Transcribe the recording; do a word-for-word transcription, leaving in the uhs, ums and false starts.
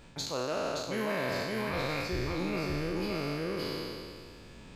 Muy buenas, muy buenas. Sí,